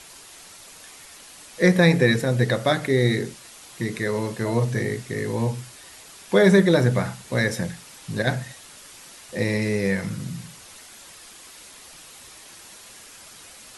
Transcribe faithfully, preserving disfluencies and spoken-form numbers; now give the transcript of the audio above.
Esta es interesante, capaz que, que, que vos, que vos te, que vos, puede ser que la sepas, puede ser, ¿ya? Eh,